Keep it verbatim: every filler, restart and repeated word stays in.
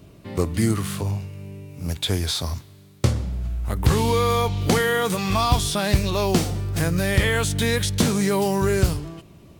but beautiful. Let me tell you something. I grew up where the moss hang low and the air sticks to your ribs.